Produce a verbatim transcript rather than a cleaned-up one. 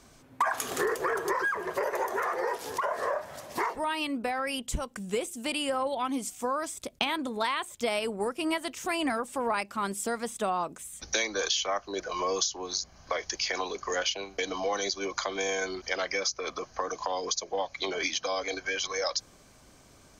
Brian Berry took this video on his first and last day working as a trainer for Rycon service dogs. The thing that shocked me the most was like the kennel aggression. In the mornings we would come in, and I guess the, the protocol was to walk, you know, each dog individually out